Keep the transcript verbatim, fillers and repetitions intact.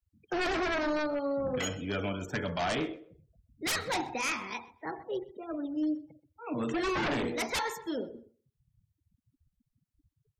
Oh. You guys want to just take a bite? Not like that. Something that we use. Oh, let's, let's have a spoon.